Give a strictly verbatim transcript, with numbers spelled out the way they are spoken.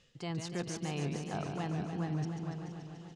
Dan Scripps made uh, when when when. when, when